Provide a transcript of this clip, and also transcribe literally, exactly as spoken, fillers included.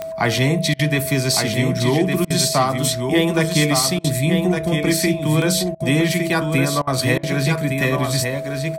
agentes de defesa civil de outros estados e ainda aqueles sem vínculo com prefeituras, desde que atendam às regras e critérios de